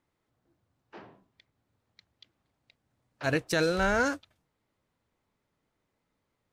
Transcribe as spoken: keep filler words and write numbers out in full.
अरे चलना।